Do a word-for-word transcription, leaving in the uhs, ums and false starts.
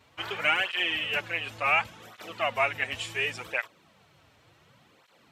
muito grande e acreditar no trabalho que a gente fez até agora.